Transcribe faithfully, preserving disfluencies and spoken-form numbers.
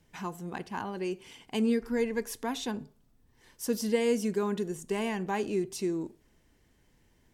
health and vitality, and your creative expression. So today, as you go into this day, I invite you to